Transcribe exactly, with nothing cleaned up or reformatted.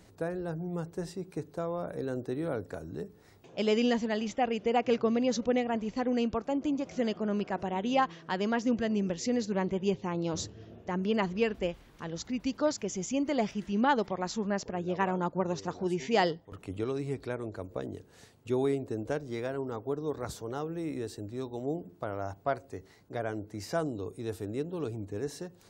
Está en las mismas tesis que estaba el anterior alcalde. El edil nacionalista reitera que el convenio supone garantizar una importante inyección económica para Aria, además de un plan de inversiones durante diez años. También advierte a los críticos que se siente legitimado por las urnas para llegar a un acuerdo extrajudicial. Porque yo lo dije claro en campaña, yo voy a intentar llegar a un acuerdo razonable y de sentido común para las partes, garantizando y defendiendo los intereses